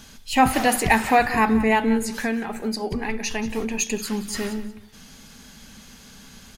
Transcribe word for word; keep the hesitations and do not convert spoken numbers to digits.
Ich hoffe, dass Sie Erfolg haben werden. Sie können auf unsere uneingeschränkte Unterstützung zählen.